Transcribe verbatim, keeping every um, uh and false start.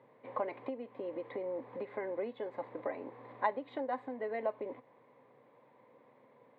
connectivity between different regions of the brain. Addiction doesn't develop in